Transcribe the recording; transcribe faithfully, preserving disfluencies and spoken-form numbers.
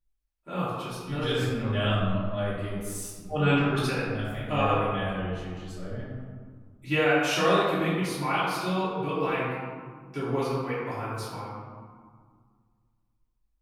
Oh, just You just nothing. numb, like, it's one hundred percent. nothing Uh really matters, you're just like, "Eh." Yeah, Charlotte can make me smile still, but, like, there was a weight behind the smile.